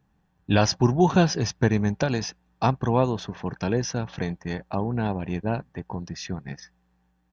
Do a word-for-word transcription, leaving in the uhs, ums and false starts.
Las burbujas experimentales han probado su fortaleza frente a una variedad de condiciones.